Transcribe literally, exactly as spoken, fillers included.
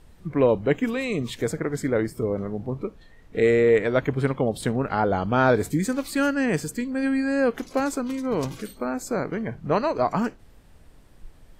Por ejemplo, Becky Lynch, que esa creo que sí la he visto en algún punto. Eh, es la que pusieron como opción uno. A la madre, estoy diciendo opciones. Estoy en medio video. ¿Qué pasa, amigo? ¿Qué pasa? Venga. No, no. Ay.